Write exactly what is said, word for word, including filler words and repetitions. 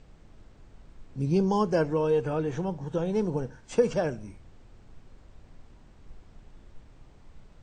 میگیم ما در رعایت حال شما کوتاهی نمی‌کنیم. چه کردی؟